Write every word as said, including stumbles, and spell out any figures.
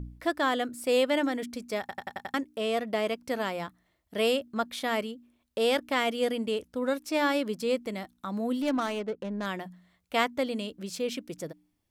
ദീർഘകാലം സേവനമനുഷ്ഠിച്ച Oman air ഡയറക്ടറായ ray McSharry, air കാരിയറിന്റെ തുടർച്ചയായ വിജയത്തിന് അമൂല്യമായത് എന്നാണ് കാത്തലിനെ വിശേഷിപ്പിച്ചത്.